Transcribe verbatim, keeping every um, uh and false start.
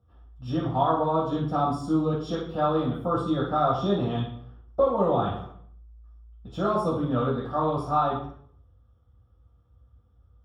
Jim Harbaugh, Jim Tomsula, Chip Kelly, and the first year Kyle Shanahan. But what do I know? It should also be noted that Carlos Hyde